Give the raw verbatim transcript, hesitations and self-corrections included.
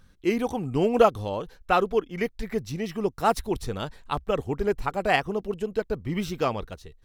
এইরকম নোংরা ঘর, তার উপর ইলেকট্রিকের জিনিসগুলো কাজ করছে না, আপনার হোটেলে থাকাটা এখনও পর্যন্ত একটা বিভীষিকা আমার কাছে!